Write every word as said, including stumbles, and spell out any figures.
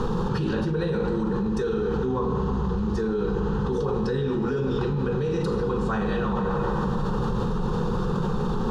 ผิดแล้วที่ไม่เล่นกับกูเดี๋ยวมึงเจอด้วงมึงเจอทุกคนจะได้รู้เรื่องนี้มันไม่ได้จบแค่บนไฟแน่นอน